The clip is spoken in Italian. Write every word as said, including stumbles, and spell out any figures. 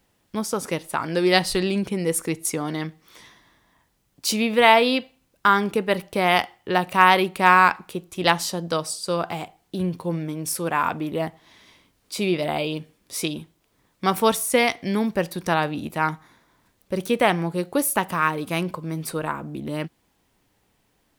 Non sto scherzando, vi lascio il link in descrizione. Ci vivrei anche perché la carica che ti lascia addosso è incommensurabile. Ci vivrei, sì, ma forse non per tutta la vita, perché temo che questa carica incommensurabile